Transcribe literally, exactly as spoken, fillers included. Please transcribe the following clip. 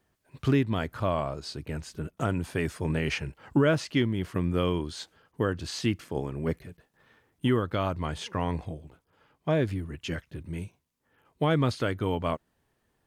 and plead my cause against an unfaithful nation. Rescue me from those who are deceitful and wicked. You are God, my stronghold. Why have you rejected me? Why must I go about